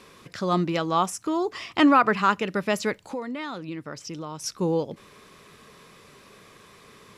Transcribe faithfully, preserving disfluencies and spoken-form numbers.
Columbia Law School, and Robert Hockett, a professor at Cornell University Law School.